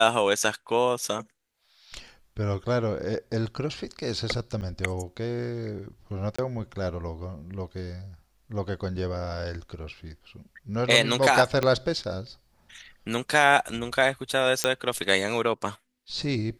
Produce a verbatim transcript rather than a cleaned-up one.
o esas cosas. Pero claro, eh, ¿el CrossFit qué es exactamente? ¿O qué? Pues no tengo muy claro lo, co- lo que, lo que conlleva el CrossFit. ¿No es lo Eh, mismo que nunca, hacer las pesas? nunca, nunca he escuchado de eso de CrossFit allá en Europa. Sí,